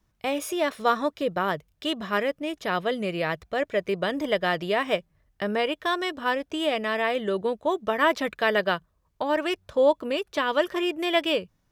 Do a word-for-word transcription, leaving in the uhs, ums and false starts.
ऐसी अफवाहों के बाद कि भारत ने चावल निर्यात पर प्रतिबंध लगा दिया है, अमेरिका में भारतीय एन आर आई लोगों को बड़ा झटका लगा और वे थोक में चावल खरीदने लगे।